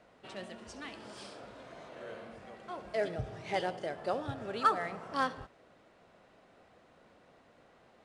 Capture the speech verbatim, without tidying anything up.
chose it for tonight. Oh, Ariel, head up there. Go on. What are you oh, wearing? Uh,